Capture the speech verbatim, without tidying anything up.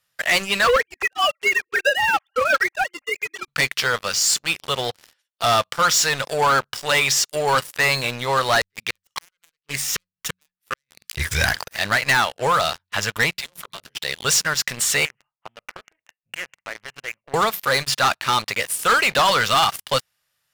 And you know what? You can update it with an app. So every time you take a new picture of a sweet little uh, person or place or thing in your life, it gets automatically sent to that frame. Exactly. And right now, Aura has a great deal for Mother's Day. Listeners can save on the perfect gift by visiting aura frames dot com to get thirty dollars off plus